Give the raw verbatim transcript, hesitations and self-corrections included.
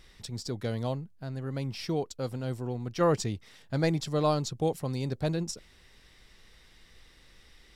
Still going on, and they remain short of an overall majority and may need to rely on support from the independents.